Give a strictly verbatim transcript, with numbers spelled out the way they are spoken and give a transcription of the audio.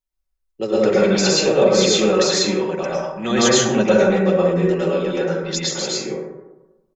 La determinació de l'acció de l'acció, però, no és completament dependent de la via d'administració.